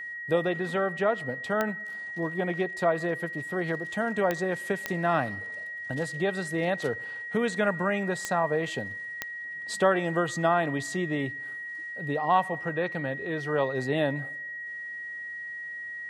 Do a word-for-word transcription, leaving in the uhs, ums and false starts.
though they deserve judgment. Turn, we're going to get to Isaiah fifty-three here, but turn to Isaiah fifty-nine. And this gives us the answer. Who is going to bring this salvation? Starting in verse nine, we see the, the awful predicament Israel is in.